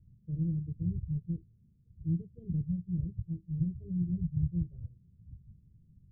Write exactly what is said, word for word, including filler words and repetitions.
Corona began as a European development on American Indian hunting grounds.